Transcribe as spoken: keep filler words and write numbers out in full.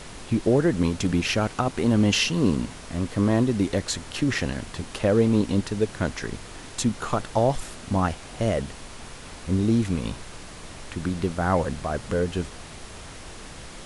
He ordered me to be shut up in a machine and commanded the executioner to carry me into the country, to cut off my head and leave me to be devoured by birds of